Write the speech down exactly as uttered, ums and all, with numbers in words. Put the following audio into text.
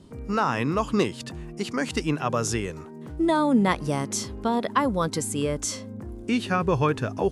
Nein, noch nicht. Ich möchte ihn aber sehen. No, not yet, but I want to see it. Ich habe heute auch